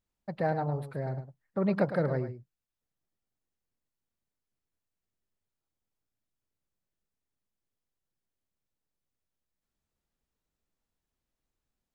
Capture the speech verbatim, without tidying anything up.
क्या नाम है उसका यार, टोनी कक्कर भाई।